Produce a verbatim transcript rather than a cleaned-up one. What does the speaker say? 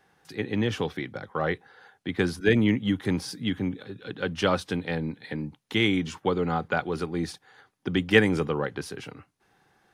initial feedback, right? Because then you you can you can adjust and and and gauge whether or not that was at least the beginnings of the right decision.